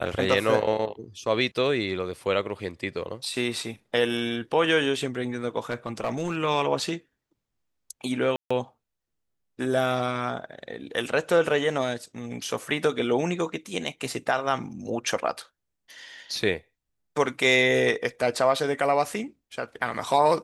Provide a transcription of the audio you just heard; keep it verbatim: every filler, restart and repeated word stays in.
Al Entonces, relleno suavito y lo de fuera crujientito, ¿no? sí, sí. El pollo yo siempre intento coger contramuslo o algo así. Y luego la, el, el resto del relleno es un sofrito que lo único que tiene es que se tarda mucho rato. Sí, Porque está hecha a base de calabacín. O sea, a lo mejor